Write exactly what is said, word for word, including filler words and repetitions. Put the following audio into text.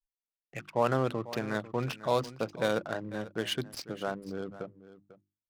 Der Vorname drückt den Wunsch aus, dass er eine Beschützerin möge.